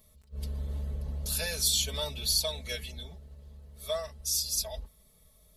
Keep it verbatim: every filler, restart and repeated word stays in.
treize chemin de San Gavino, vingt, six cents